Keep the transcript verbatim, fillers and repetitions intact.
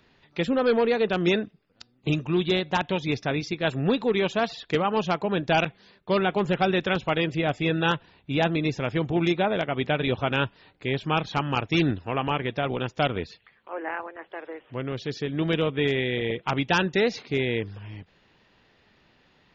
que es una memoria que también incluye datos y estadísticas muy curiosas que vamos a comentar con la concejal de Transparencia, Hacienda y Administración Pública de la capital riojana, que es Mar San Martín. Hola Mar, ¿qué tal? Buenas tardes. Hola, buenas tardes. Bueno, ese es el número de habitantes que